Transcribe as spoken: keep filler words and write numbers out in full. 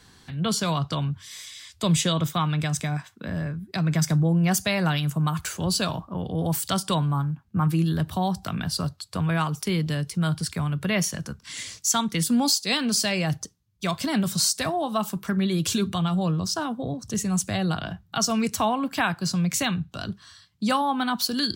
ändå så att de, de körde fram en ganska, eh, ja, med ganska många spelare inför matcher och så. Och, och oftast de man, man ville prata med, så att de var ju alltid eh, tillmötesgående på det sättet. Samtidigt så måste jag ändå säga att jag kan ändå förstå varför Premier League-klubbarna håller så här hårt i sina spelare. Alltså om vi tar Lukaku som exempel. Ja, men absolut.